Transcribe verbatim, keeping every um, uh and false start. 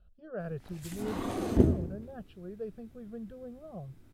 your attitude to me is, and naturally they think we've been doing wrong.